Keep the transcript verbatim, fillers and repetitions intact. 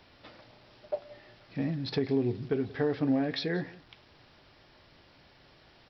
Okay, let's take a little bit of paraffin wax here.